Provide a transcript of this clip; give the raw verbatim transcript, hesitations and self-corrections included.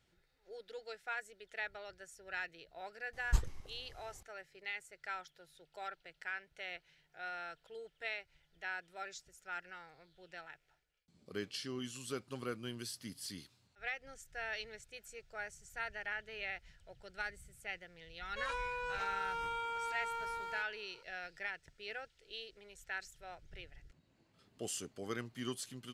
U drugoj fazi bi trebalo da se uradi ograda i ostale finese kao što su korpe, kante, klupe, da dvorište stvarno bude lepo. Reč je o izuzetno vrednoj investiciji. Vrednost investicije koja se sada rade je oko dvadeset sedam miliona. Sredstva su dali grad Pirot i Ministarstvo privrede. Posao je poveren pirotskim